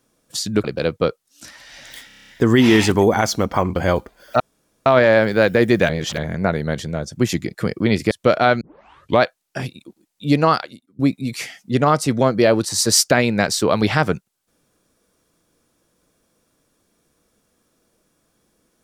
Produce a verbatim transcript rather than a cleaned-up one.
look better. But the reusable asthma pump will help. Uh, oh yeah, I mean, they, they did that actually. And now that you mentioned that, we should get. We need to get. But um, like United, we you, United won't be able to sustain that sort, and we haven't.